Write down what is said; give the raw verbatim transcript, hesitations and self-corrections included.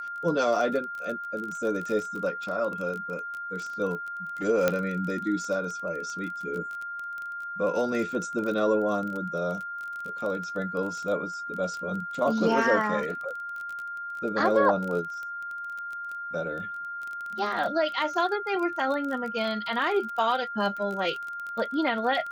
Well, no, I didn't. I, I didn't say they tasted like childhood, but they're still good. I mean, they do satisfy a sweet tooth, but only if it's the vanilla one with the, the colored sprinkles. That was the best one. Chocolate yeah. was okay, but the vanilla one was better. Yeah, like I saw that they were selling them again, and I bought a couple, like, like you know, to let